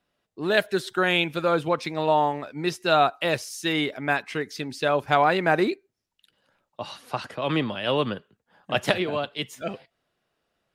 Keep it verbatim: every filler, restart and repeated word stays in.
left of screen, for those watching along, Mister S C Matrix himself. How are you, Matty? Oh, fuck. I'm in my element. I tell you what, it's